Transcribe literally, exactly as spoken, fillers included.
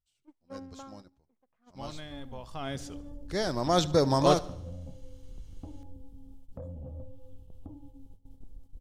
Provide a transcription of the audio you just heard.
עומד בשמונה פה. שמונה בואכה עשר. כן, ממש, ממש.